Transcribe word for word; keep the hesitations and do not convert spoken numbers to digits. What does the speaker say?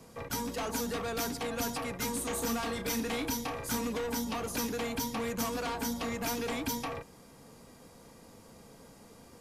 चाल सुजबे लचकी लचकी दीक्षु सोनाली बेंद्री सुन गो मोर सुंदरी मुई धंगरा तुई धांगरी।